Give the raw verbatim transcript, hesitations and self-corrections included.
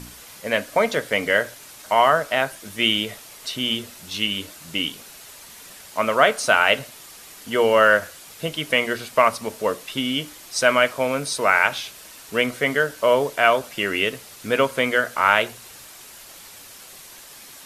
And then pointer finger, R, F, V, T, G, B. On the right side, your pinky finger is responsible for P, semicolon, slash, ring finger, O, L, period, middle finger, I,